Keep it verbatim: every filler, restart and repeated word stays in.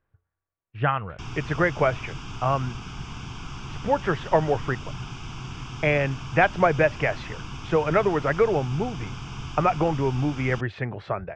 genre? It's a great question. Um, sports are, are more frequent, and that's my best guess here. So in other words, I go to a movie. I'm not going to a movie every single Sunday.